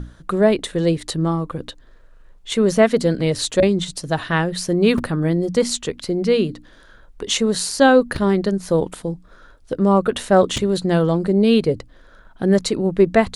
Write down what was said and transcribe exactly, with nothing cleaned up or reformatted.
Great relief to Margaret. She was evidently a stranger to the house, a newcomer in the district indeed, but she was so kind and thoughtful that Margaret felt she was no longer needed, and that it would be better